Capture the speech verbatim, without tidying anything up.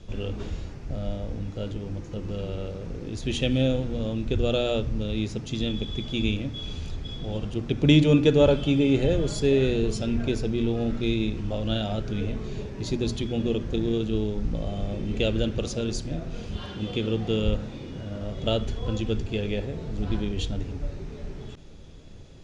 उनका जो मतलब इस विषय में उनके द्वारा ये सब चीज़ें व्यक्त की गई हैं और जो टिप्पणी जो उनके द्वारा की गई है उससे संघ के सभी लोगों की भावनाएं आहत हुई हैं। इसी दृष्टिकोण को रखते हुए जो उनके आवेदन पर सर इसमें उनके विरुद्ध अपराध पंजीबद्ध किया गया है जो कि विवेचनाधीन है।